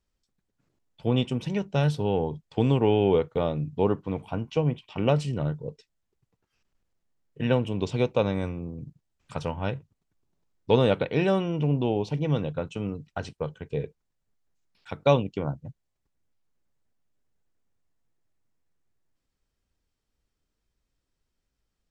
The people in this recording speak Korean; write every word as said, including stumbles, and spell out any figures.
돈이 좀 생겼다 해서 돈으로 약간 너를 보는 관점이 좀 달라지진 않을 것 같아. 일 년 정도 사귀었다는 가정하에 너는 약간 일 년 정도 사귀면 약간 좀 아직 막 그렇게 가까운 느낌은 아니야?